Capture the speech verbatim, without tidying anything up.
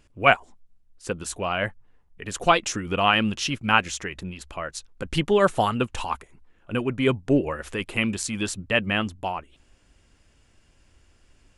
"Well," said the squire, "it is quite true that I am the chief magistrate in these parts, but people are fond of talking, and it would be a bore if they came to see this dead man's body."